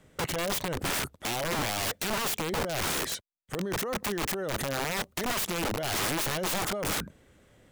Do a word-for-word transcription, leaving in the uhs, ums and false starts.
Attachment powered by Interstate Batteries. From your truck to your trail camera, Interstate Batteries has you covered.